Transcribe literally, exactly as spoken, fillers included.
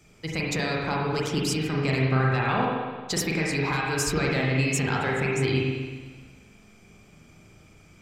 I think Joe probably keeps you from getting burned out, just because you have those two identities and other things that you